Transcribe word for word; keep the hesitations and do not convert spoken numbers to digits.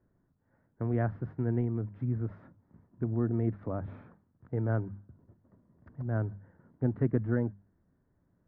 And we ask this in the name of Jesus, the Word made flesh. Amen. Amen. I'm going to take a drink.